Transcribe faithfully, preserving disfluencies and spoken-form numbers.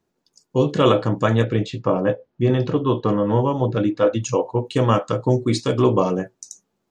Oltre alla campagna principale, viene introdotta una nuova modalità di gioco chiamata Conquista globale.